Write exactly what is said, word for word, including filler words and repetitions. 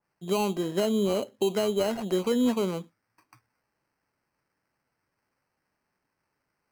Viande Vanier et Bailliage de Remiremont.